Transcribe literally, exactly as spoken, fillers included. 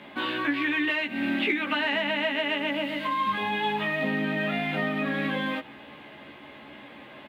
je les tuerai.